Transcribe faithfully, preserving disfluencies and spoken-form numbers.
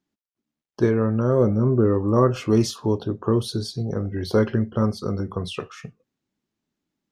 There are now a number of large wastewater processing and recycling plants under construction.